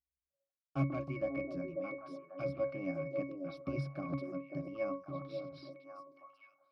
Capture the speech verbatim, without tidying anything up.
A partir d'aquests aliments, es va crear aquest pastís que els mantenia amb forces.